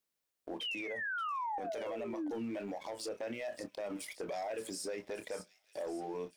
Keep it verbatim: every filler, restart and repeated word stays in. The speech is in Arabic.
وكتيرة. وانت كمان لما تكون من محافظة تانية انت مش بتبقى عارف ازاي تركب او